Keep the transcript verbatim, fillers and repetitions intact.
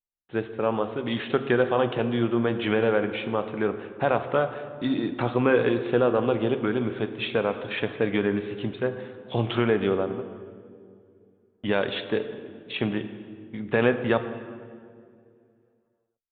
Stres travması. Bir üç dört kere falan kendi yurdumu ben CİMER'e vermişimi hatırlıyorum. Her hafta e, takımı elbiseli adamlar gelip böyle müfettişler, artık şefler, görevlisi kimse kontrol ediyorlardı. Ya işte şimdi denet yap